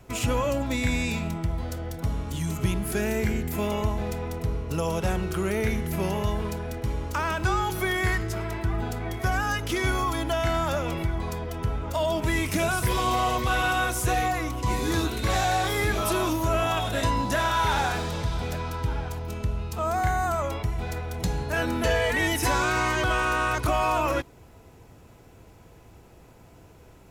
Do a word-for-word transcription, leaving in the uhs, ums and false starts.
Show me you've been faithful, Lord, I'm grateful. I know it, thank you enough. Oh, because for my sake you came to earth and died. Oh, and anytime I call